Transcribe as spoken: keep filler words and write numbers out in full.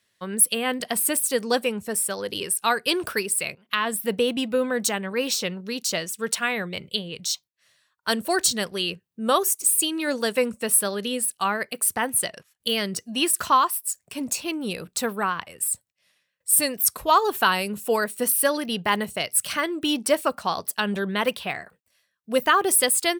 homes and assisted living facilities are increasing as the baby boomer generation reaches retirement age. Unfortunately, most senior living facilities are expensive, and these costs continue to rise. Since qualifying for facility benefits can be difficult under Medicare, without assistance,